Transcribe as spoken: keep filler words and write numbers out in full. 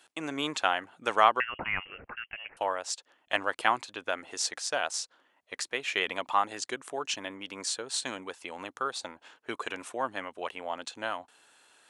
In the meantime, the robber forest and recounted to them his success, expatiating upon his good fortune in meeting so soon with the only person who could inform him of what he wanted to know.